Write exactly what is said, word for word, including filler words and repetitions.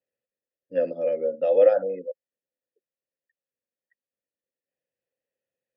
يا نهار أبيض! ده عبارة عن إيه ده؟